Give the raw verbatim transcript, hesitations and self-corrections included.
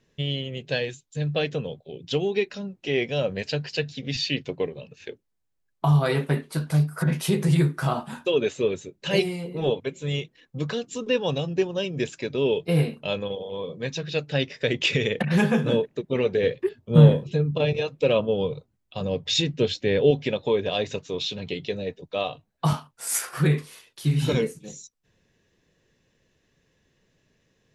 に対す、先輩とのこう上下関係がめちゃくちゃ厳しいところなんですよ。ああ、やっぱりちょっと体育会系というか、そうです、そうです。体、もうえ別に部活でも何でもないんですけど、ー、えあの、めちゃくちゃ体育会系のところで、ー、はい、もう先輩に会ったらもう、あの、ピシッとして大きな声で挨拶をしなきゃいけないとか、あ、すごい厳しいですね。